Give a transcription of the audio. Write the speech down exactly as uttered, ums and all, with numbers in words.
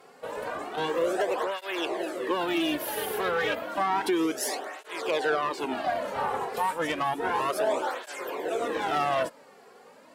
Oh, look at the glowy, glowy, furry dudes. These guys are awesome. Freaking awesome. Uh,